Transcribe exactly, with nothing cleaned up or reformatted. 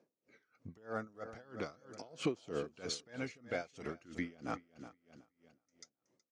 Baron Ripperda also served as Spanish ambassador to Vienna.